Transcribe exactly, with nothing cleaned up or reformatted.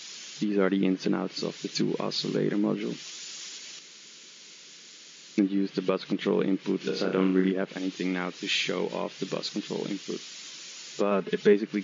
These are the ins and outs of the two oscillator module. And use the bus control input, as I don't really have anything now to show off the bus control input. But it basically